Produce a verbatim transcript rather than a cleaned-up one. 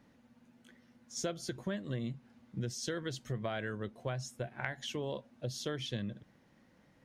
Subsequently, the service provider requests the actual assertion.